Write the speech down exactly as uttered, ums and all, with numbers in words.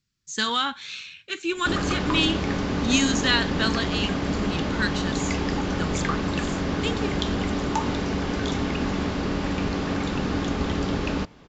So uh, if you want to tip me, use that Bella ink when you purchase those bikes. Thank you.